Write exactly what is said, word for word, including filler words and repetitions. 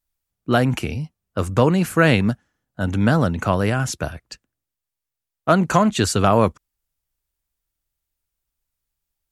lanky, of bony frame and melancholy aspect. Unconscious of our